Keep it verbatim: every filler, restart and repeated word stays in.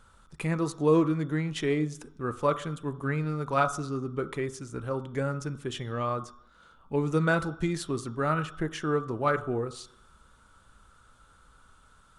The candles glowed in the green shades. The reflections were green in the glasses of the bookcases that held guns and fishing rods. Over the mantelpiece was the brownish picture of the white horse.